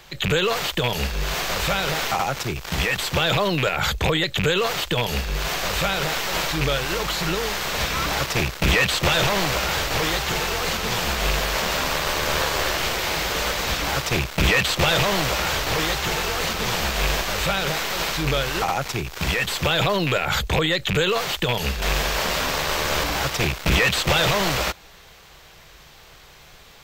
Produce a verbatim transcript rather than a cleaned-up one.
Beleuchtung. Fahrer A T. Jetzt bei Hornbach. Projekt Beleuchtung. Fahrer über Luxlo. A T. Jetzt bei Hornbach. Projekt Beleuchtung. A T. Jetzt bei Hornbach. Projekt Beleuchtung. Fahrer über A T. Jetzt bei Hornbach. Projekt Beleuchtung. A T. Jetzt bei Hornbach.